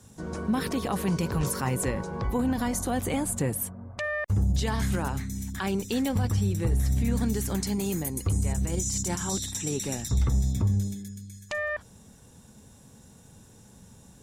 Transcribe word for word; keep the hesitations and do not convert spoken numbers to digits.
Mach dich auf Entdeckungsreise. Wohin reist du als erstes? Jafra, ein innovatives, führendes Unternehmen in der Welt der Hautpflege.